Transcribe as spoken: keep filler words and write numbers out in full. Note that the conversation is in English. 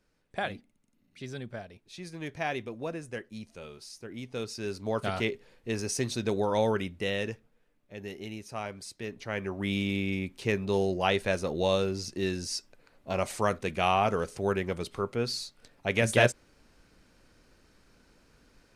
Patty. And, she's the new Patty. She's the new Patty, but what is their ethos? Their ethos is morphica- uh, is essentially that we're already dead, and that any time spent trying to rekindle life as it was is an affront to God or a thwarting of his purpose. I guess, I guess that's...